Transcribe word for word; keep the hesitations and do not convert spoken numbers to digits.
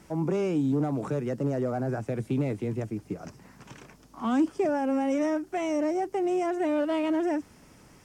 hombre y una mujer. Ya tenía yo ganas de hacer cine de ciencia ficción. ¡Ay, qué barbaridad, Pedro! Ya tenías de verdad ganas de